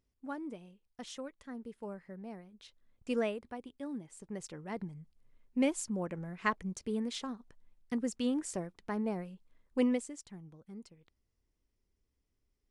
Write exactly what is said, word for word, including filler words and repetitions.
One day, a short time before her marriage, delayed by the illness of Mister Redmond, Miss Mortimer happened to be in the shop, and was being served by Mary, when Missus Turnbull entered.